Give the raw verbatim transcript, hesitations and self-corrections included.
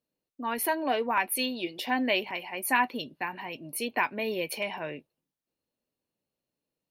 外甥女話知原昌利係喺沙田但係唔知搭咩野車去